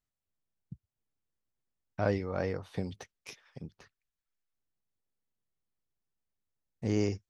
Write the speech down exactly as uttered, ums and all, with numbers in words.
ايوه ايوه، فهمتك فهمتك. ايه؟